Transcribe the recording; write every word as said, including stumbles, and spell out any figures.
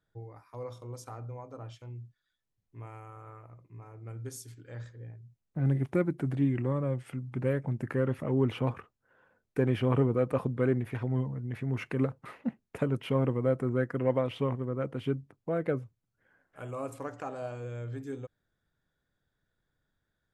واحاول اخلصها على قد ما اقدر عشان ما ما ما البسش في الاخر يعني. انا جبتها بالتدريج، اللي هو انا في البدايه كنت كارف اول شهر، تاني شهر بدات اخد بالي ان في حمو... ان في مشكله، تالت شهر بدات اذاكر، رابع شهر بدات اشد، وهكذا. اللي هو اتفرجت على فيديو اللي